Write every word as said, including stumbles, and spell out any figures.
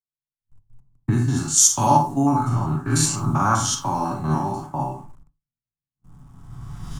Dit is it skoalkoar fan de kristlike basisskoalle yn Rottefalle.